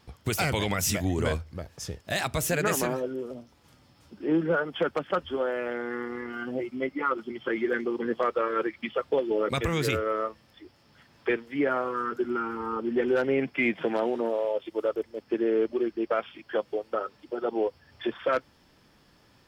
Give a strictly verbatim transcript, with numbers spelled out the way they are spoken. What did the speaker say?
Questo eh, è poco beh, ma sicuro. Beh, beh, sì. eh, a passare no, ad essere... il, il, cioè, il passaggio è immediato. Se mi stai chiedendo come si fa da rugby a poco, ma proprio sì. Uh, sì. Per via della, degli allenamenti, insomma, uno si potrà permettere pure dei passi più abbondanti. Poi dopo c'è stato